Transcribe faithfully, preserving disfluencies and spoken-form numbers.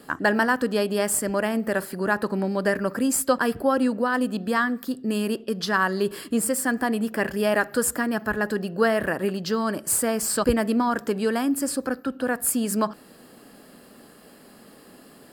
Dal malato di AIDS morente raffigurato come un moderno Cristo ai cuori uguali di bianchi, neri e gialli. In sessanta anni di carriera Toscani ha parlato di guerra, religione, sesso, pena di morte, violenza e soprattutto razzismo.